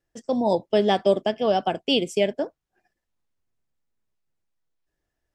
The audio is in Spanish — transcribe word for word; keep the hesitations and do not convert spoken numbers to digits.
es como pues la torta que voy a partir, ¿cierto?